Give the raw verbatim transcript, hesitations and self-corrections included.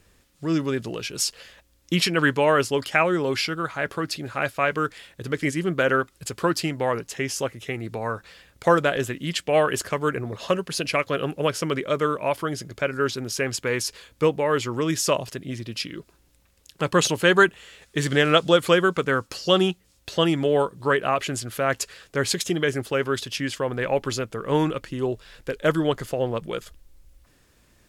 Really, really delicious. Each and every bar is low calorie, low sugar, high protein, high fiber. And to make things even better, it's a protein bar that tastes like a candy bar. Part of that is that each bar is covered in one hundred percent chocolate, unlike some of the other offerings and competitors in the same space. Built bars are really soft and easy to chew. My personal favorite is the banana nut bread flavor, but there are plenty, plenty more great options. In fact, there are sixteen amazing flavors to choose from, and they all present their own appeal that everyone can fall in love with.